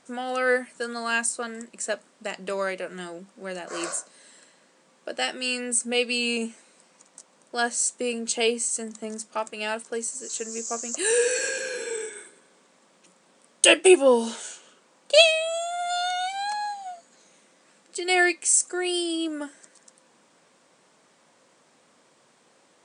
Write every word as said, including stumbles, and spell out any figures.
smaller than the last one, except that door, I don't know where that leads. But that means maybe less being chased and things popping out of places it shouldn't be popping. Dead people! Generic scream!